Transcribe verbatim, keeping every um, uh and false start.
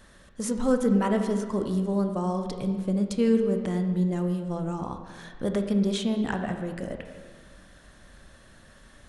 The supposed metaphysical evil involved in finitude would then be no evil at all, but the condition of every good.